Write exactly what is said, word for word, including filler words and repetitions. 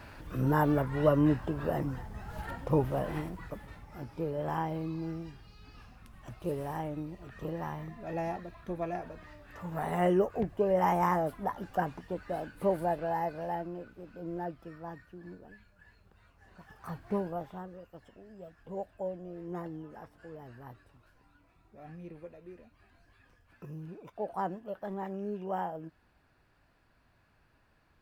Mama bua mutukan toba ate lain ate lain ate lain wala bat toba la bat toba lo uke la ya da ka kita toba la la ni kita nak baju kan toba sampai ke sekolah toko ni nan sekolah baju yang miru pada bira kok kan tekan miru